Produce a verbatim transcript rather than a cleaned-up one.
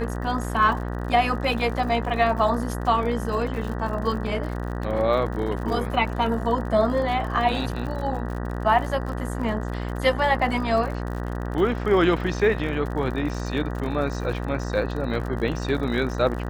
descansar. E aí eu peguei também pra gravar uns stories hoje, hoje eu tava blogueira. Ó, oh, boa, boa. Mostrar que tava voltando, né? Aí, uhum. tipo, vários acontecimentos. Você foi na academia hoje? Fui, fui. Hoje eu fui cedinho, hoje eu acordei cedo, fui umas, acho que umas sete da manhã, fui bem cedo mesmo, sabe? Tipo,